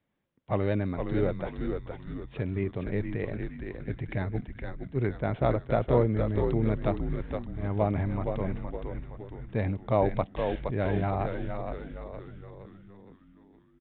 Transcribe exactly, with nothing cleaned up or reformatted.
paljon enemmän paljon työtä, työtä sen liiton eteen, eteen. että ikään kuin yritetään saada tämä toimimaan, niin tunneta, meidän vanhemmat on tehnyt kaupat ja, ja, ja